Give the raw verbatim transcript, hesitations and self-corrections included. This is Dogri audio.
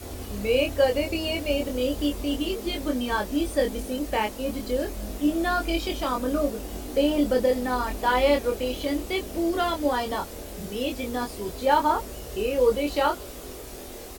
में कदें बी एह् मेद नेईं कीती ही जे बुनियादी सर्विसिंग पैकेज च इन्ना किश शामल होग। तेल बदलना, टायर रोटेशन ते पूरा मुआयना! में जिन्ना सोचेआ हा, एह् ओह्दे शा